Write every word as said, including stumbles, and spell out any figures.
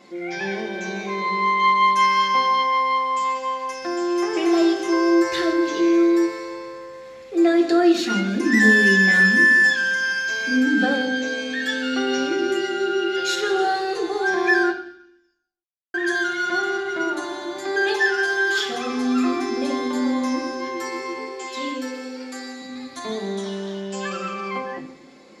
Pleiku thân yêu, nơi tôi sống mười năm bơi sương hoa sông ninh chiều.